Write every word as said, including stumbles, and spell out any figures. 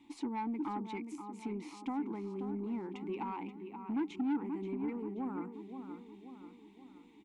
Surrounding objects seemed startlingly near to the eye, much nearer than they really were.